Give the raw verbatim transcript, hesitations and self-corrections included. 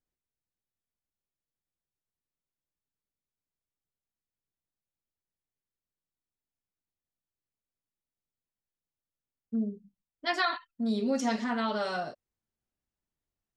嗯，那像你目前看到的